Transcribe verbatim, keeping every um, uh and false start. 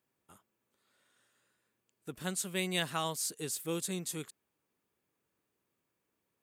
The Pennsylvania House is voting to